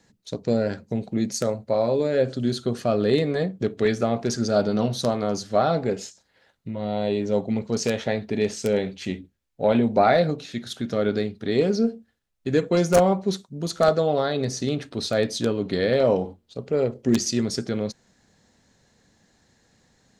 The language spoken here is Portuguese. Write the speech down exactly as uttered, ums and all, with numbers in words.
Só para concluir de São Paulo, é tudo isso que eu falei, né? Depois dá uma pesquisada não só nas vagas, mas alguma que você achar interessante. Olha o bairro que fica o escritório da empresa e depois dá uma bus- buscada online, assim, tipo sites de aluguel, só para por cima você ter noção.